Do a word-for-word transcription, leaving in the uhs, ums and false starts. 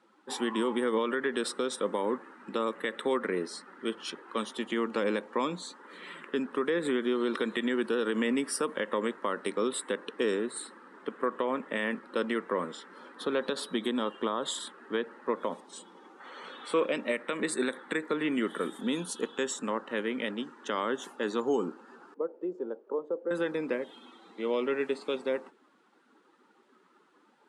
this video, we have already discussed about the cathode rays, which constitute the electrons. In today's video, we will continue with the remaining subatomic particles, that is the proton and the neutrons. So let us begin our class with protons. So an atom is electrically neutral, means it is not having any charge as a whole, but these electrons are present in that. We have already discussed that.